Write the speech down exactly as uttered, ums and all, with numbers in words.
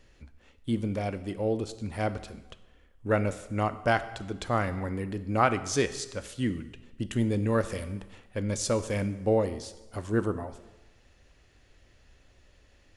even that of the oldest inhabitant, runneth not back to the time when there did not exist a feud between the North End and the South End boys of Rivermouth.